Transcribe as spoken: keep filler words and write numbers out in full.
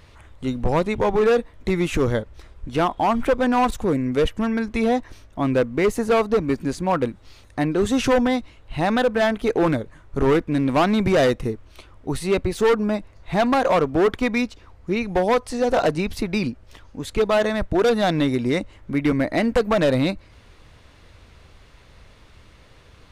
ये एक बहुत ही पॉपुलर टीवी शो है जहां एंटरप्रेन्योर्स को इन्वेस्टमेंट मिलती है on the basis of the business model. And उसी शो में हैमर ब्रांड के ओनर रोहित नंदवानी भी आए थे। उसी एपिसोड में हैमर और बोट के बीच हुई बहुत से ज़्यादा अजीब सी डील, उसके बारे में पूरा जानने के लिए वीडियो में एंड तक बने रहें।